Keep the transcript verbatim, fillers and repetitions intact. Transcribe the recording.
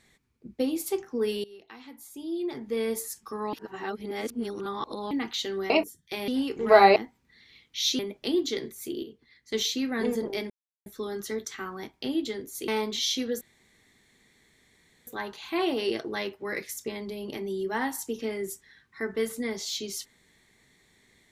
basically, I had seen this girl who has a connection with, and she right. she's an agency. So she runs mm-hmm. an influencer talent agency, and she was like, hey, like, we're expanding in the U S because her business, she's